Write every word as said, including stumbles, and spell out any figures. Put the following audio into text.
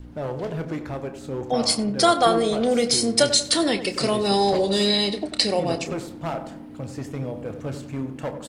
어 진짜? 나는 이 노래 진짜 추천할게. 그러면 오늘 꼭 들어봐줘.